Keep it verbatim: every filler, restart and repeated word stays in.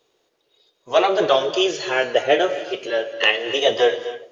One of the donkeys had the head of Hitler and the other